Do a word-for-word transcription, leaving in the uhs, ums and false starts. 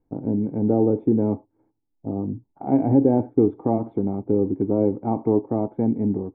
and and I'll let you know. Um, I, I had to ask if those Crocs or not though, because I have outdoor Crocs and indoor